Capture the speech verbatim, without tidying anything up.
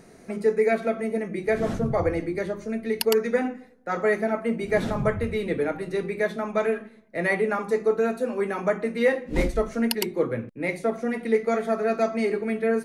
নিচের দিকে আসলে আপনি এখানে বিকাশ অপশন পাবেন, এই বিকাশ অপশনে ক্লিক করে দিবেন। তারপর এখানে আপনি বিকাশ নাম্বারটি দিয়ে নেবেন, আপনি যে বিকাশ নাম্বারের এনআইডি নাম চেক করতে যাচ্ছেন ওই নাম্বারটি দিয়ে নেক্সট অপশনে ক্লিক করবেন। নেক্সট অপশনে ক্লিক করার সাথে সাথে আপনি এরকম ইন্টারফেস